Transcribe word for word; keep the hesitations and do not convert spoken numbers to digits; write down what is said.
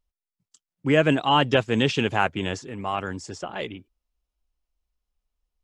we have an odd definition of happiness in modern society.